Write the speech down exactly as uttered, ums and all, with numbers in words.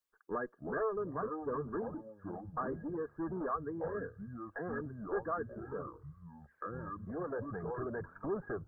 like Maryland Lightstone Reads, Idea City on the Air, and The Garden Show. You're listening to an exclusive